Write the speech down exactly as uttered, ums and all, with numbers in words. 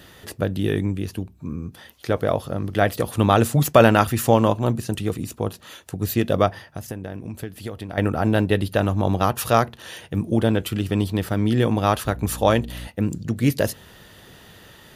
Bei dir irgendwie ist du, ich glaube ja auch, ähm, begleitest ja auch normale Fußballer nach wie vor noch, ne? Bist natürlich auf E-Sports fokussiert, aber hast in deinem Umfeld sicher auch den einen oder anderen, der dich da nochmal um Rat fragt. Ähm, oder natürlich, wenn ich eine Familie um Rat fragt, einen Freund. Ähm, du gehst als